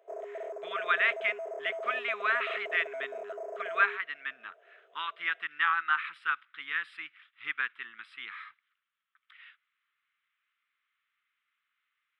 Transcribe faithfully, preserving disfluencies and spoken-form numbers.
بقول ولكن لكل واحد منا كل واحد منا أعطيت النعمة حسب قياس هبة المسيح.